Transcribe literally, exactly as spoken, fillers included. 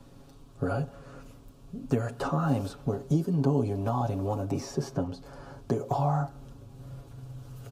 right? There are times where even though you're not in one of these systems, there are